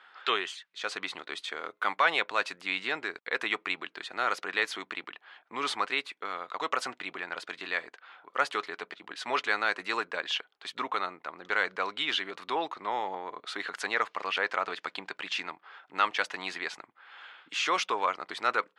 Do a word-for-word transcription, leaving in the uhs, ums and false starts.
То есть? Сейчас объясню. То есть компания платит дивиденды, это ее прибыль, то есть она распределяет свою прибыль. Нужно смотреть, какой процент прибыли она распределяет, растет ли эта прибыль, сможет ли она это делать дальше. То есть вдруг она там набирает долги, живет в долг, но своих акционеров продолжает радовать по каким-то причинам, нам часто неизвестным. Еще что важно, то есть надо